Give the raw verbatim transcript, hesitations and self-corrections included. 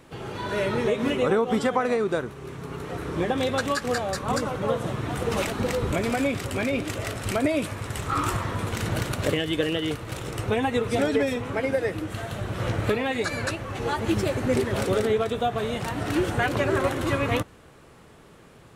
अरे वो पीछे पड़ गई उधर। मैडम एक बार जो थोड़ा money money money money Kareena जी करीना जी करीना जी रुकिए मनी दे दे करीना जी थोड़ा सा ये बाजू तो आप आइए।